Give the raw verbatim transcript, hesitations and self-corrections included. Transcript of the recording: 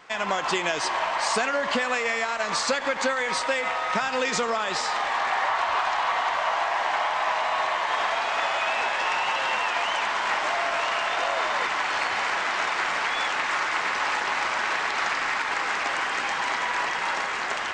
Ana Martinez, Senator Kelly Ayotte, and Secretary of State Condoleezza Rice.